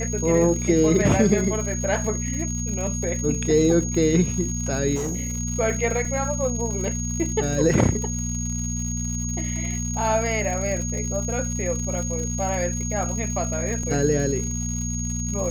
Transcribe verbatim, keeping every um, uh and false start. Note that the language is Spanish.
Tú tienes okay. que volver a hacer por detrás porque no sé. Ok, ok, está bien. Cualquier reclamo con Google. Vale. A ver, a ver, tengo otra opción para, poder, para ver si quedamos empatados y después. Dale, dale. Voy.